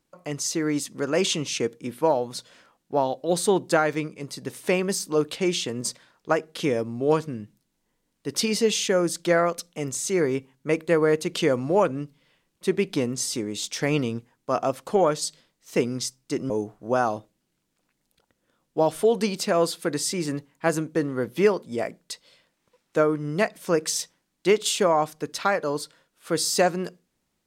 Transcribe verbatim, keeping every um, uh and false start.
and Siri's relationship evolves, while also diving into the famous locations like Kaer Morhen. The teaser shows Geralt and Ciri make their way to Kaer Morhen to begin Ciri's training, but of course, things didn't go well. While full details for the season hasn't been revealed yet, though Netflix did show off the titles for seven